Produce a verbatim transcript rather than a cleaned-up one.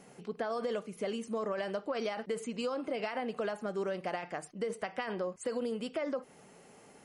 El diputado del oficialismo, Rolando Cuellar, decidió entregar a Nicolás Maduro en Caracas, destacando, según indica el documento,